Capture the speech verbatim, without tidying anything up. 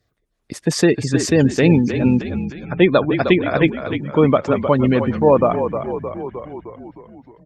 it's the same. It's the same thing, and I think that we, I think I think I think going back to that point you made before that.